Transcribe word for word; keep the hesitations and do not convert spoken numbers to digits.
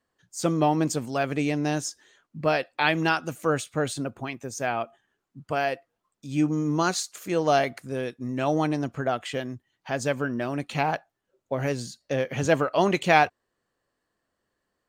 some moments of levity in this, but I'm not the first person to point this out. But you must feel like the no one in the production has ever known a cat or has uh, has ever owned a cat